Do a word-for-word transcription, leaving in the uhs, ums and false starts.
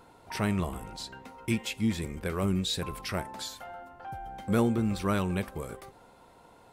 train lines, each using their own set of tracks. Melbourne's rail network